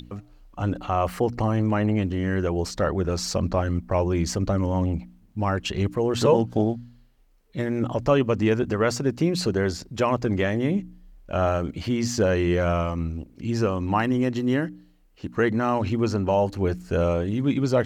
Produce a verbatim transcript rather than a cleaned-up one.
a uh, full-time mining engineer that will start with us sometime, probably sometime along March, April or so. Cool. And I'll tell you about the other, the rest of the team. So there's Jonathan Gagné. Um, he's a um, he's a mining engineer. He, right now, he was involved with. Uh, he, he was actually.